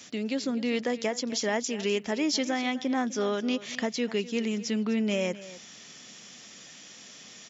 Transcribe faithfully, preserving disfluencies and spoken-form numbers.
Dungu Sundu da Gachimshirajigri, Tari Shuzan Yankinanzo, Ni Kachuka Kilin Zungunet.